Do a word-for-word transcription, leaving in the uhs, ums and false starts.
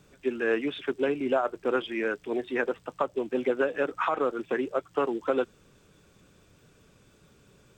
يوسف بليلي لاعب الترجي التونسي هدف تقدم بالجزائر، حرر الفريق اكثر وخلت